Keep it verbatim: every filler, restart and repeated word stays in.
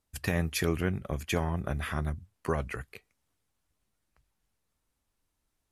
of ten children of John and Hannah Broderick.